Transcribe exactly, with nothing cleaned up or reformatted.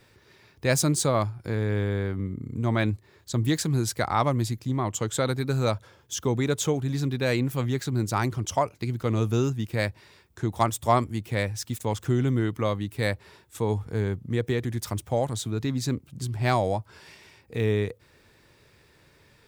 Det er sådan så, øh, når man som virksomhed skal arbejde med sit klimaaftryk, så er der det, der hedder scope et og to. Det er ligesom det der inden for virksomhedens egen kontrol. Det kan vi gøre noget ved. Vi kan købe grøn strøm, vi kan skifte vores kølemøbler, vi kan få øh, mere bæredygtig transport osv. Det er vi ligesom, ligesom herover. Øh,